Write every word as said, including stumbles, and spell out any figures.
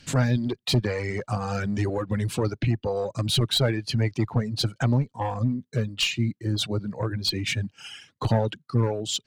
friend today on the award-winning For the People. I'm so excited to make the acquaintance of Emily Ong, and she is with an organization called Girls